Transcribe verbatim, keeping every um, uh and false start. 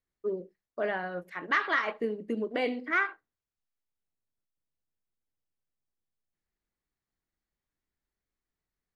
ừ, gọi là phản bác lại từ từ một bên khác.